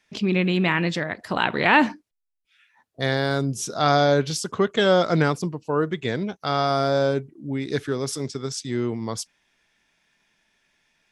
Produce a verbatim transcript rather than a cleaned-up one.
community manager at Calabria. And uh, just a quick uh, announcement before we begin. Uh, we, if you're listening to this, you must